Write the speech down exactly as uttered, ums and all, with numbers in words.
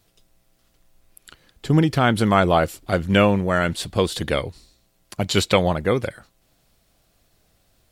Too many times in my life, I've known where I'm supposed to go. I just don't want to go there.